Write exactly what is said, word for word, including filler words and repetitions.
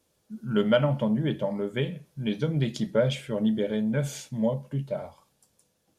Le malentendu étant levé, les hommes d'équipage furent libérés neuf mois plus tard.